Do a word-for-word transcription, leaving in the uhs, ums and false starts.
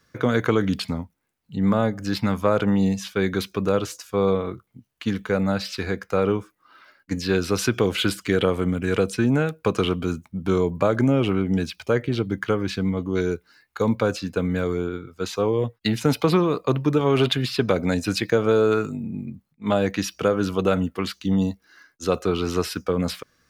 taką ekologiczną. I ma gdzieś na Warmii swoje gospodarstwo, kilkanaście hektarów, gdzie zasypał wszystkie rowy melioracyjne po to, żeby było bagno, żeby mieć ptaki, żeby krowy się mogły kąpać i tam miały wesoło. I w ten sposób odbudował rzeczywiście bagna. I co ciekawe, ma jakieś sprawy z wodami polskimi za to, że zasypał na swoje